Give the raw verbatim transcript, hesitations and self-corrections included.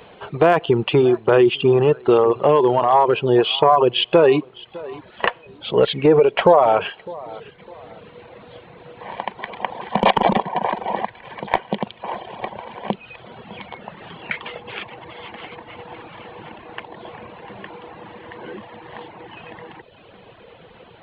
vacuum tube based unit. The other one obviously is solid state. So let's give it a try.